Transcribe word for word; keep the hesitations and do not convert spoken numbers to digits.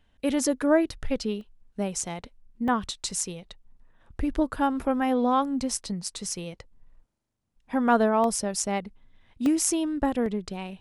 "It is a great pity," they said, "not to see it. People come from a long distance to see it." Her mother also said, "You seem better today.